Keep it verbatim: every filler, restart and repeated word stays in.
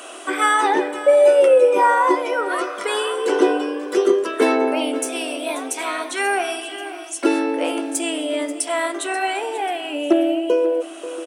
happy I would be. Green tea and tangerines, green tea and tangerines.